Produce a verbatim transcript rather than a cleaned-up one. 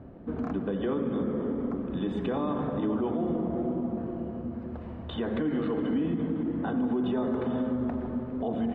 de Bayonne, l'Escar et Oloron, qui accueille aujourd'hui un nouveau diacre en vue